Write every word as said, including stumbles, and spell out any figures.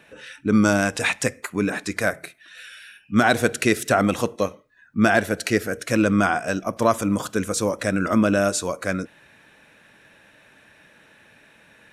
لما تحتك والاحتكاك، معرفة كيف تعمل خطة، معرفة كيف أتكلم مع الأطراف المختلفة سواء كان العملاء سواء كان